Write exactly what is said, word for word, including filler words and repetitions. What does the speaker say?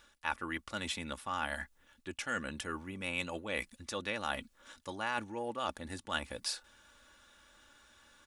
After replenishing the fire, determined to remain awake until daylight, the lad rolled up in his blankets.